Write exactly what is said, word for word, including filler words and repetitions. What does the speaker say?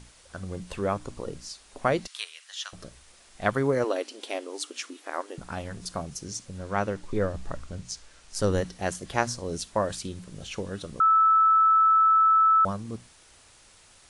and went throughout the place, quite gay in the shelter, everywhere lighting candles which we found in iron sconces in the rather queer apartments, so that, as the castle is far seen from the shores of the one look